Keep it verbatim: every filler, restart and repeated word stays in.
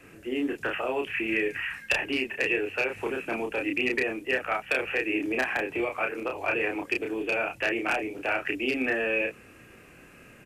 للتفاوض في تحديد أجل الصرف، ولسنا مطالبين بأن يقع صرف هذه المنحة التي وقع الإمضاء عليها من قبل وزراء التعليم العالي المتعاقبين.